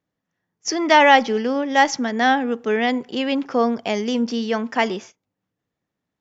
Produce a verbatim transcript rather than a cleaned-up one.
Sundarajulu Lakshmana Perumal, Irene Khong and Lim Yi Yong Charles